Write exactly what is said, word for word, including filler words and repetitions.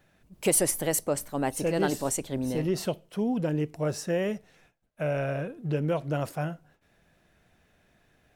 que ce stress post-traumatique-là dans les procès criminels? C'est surtout dans les procès euh, de meurtre d'enfants.